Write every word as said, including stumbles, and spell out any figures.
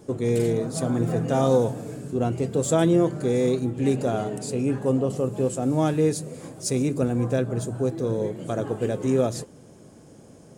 Que se ha manifestado durante estos años, que implica seguir con dos sorteos anuales, seguir con la mitad del presupuesto para cooperativas.